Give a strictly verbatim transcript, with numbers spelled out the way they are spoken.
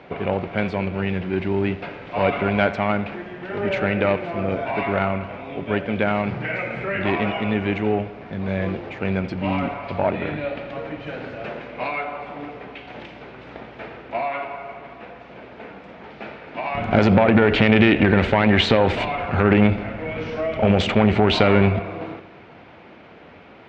It all depends on the Marine individually, but during that time, we'll be trained up from the, the ground. We'll break them down, get an individual, and then train them to be a bodybuilder. As a bodybuilder candidate, you're going to find yourself hurting almost twenty-four seven.